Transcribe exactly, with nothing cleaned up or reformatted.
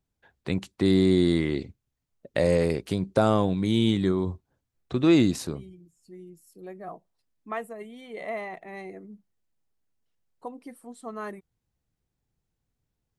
Tem que ter é, quentão, milho, tudo isso. Isso, isso, legal. Mas aí, é, é, como que funcionaria?